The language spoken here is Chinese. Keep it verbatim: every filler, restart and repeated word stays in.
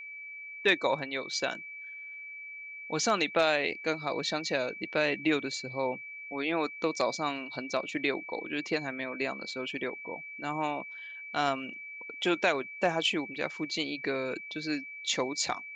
对狗很友善。我上礼拜刚好，我想起来礼拜六的时候，我因为我都早上很早去遛狗，就是天还没有亮的时候去遛狗，然后嗯，就带我带他去我们家附近一个就是球场，